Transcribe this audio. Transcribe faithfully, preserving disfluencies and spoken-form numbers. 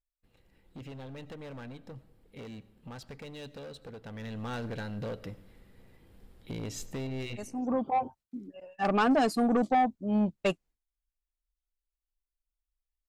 Y finalmente mi hermanito, el más pequeño de todos, pero también el más grandote. Este... Es un grupo, Armando, es un grupo mm, pequeño.